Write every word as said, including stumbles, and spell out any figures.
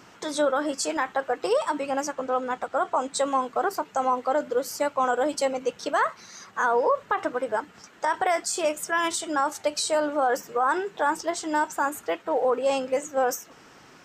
जो रही नाटकटी अभिज्ञान शाकुंतलम नाटकर पंचम अंकर सप्तम अंकर दृश्य कौन रही आम देखा आउ पाठ पढ़ा। तापर अच्छी explanation of textual verse one translation of Sanskrit to Odia English verse